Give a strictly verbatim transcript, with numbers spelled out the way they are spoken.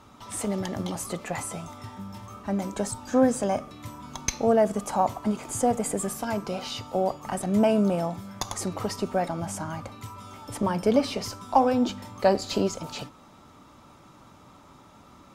cinnamon and mustard dressing, and then just drizzle it all over the top, and you can serve this as a side dish or as a main meal with some crusty bread on the side. It's my delicious orange goat's cheese and chicken.